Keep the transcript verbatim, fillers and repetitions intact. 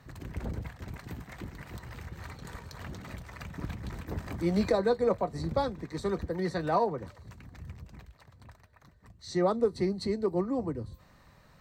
Y ni que hablar que los participantes, que son los que también están en la obra. Llevando, siguiendo con números.